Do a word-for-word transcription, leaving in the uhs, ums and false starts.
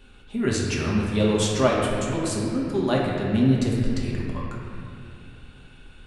Here is a germ with yellow stripes which looks a little like a diminutive potato bug.